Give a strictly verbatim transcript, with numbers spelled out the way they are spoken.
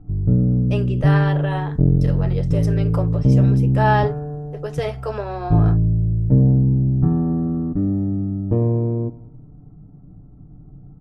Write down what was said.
en guitarra, yo, bueno, yo estoy haciendo en composición musical, después es como...